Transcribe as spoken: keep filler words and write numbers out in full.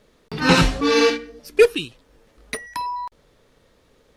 Spiffy!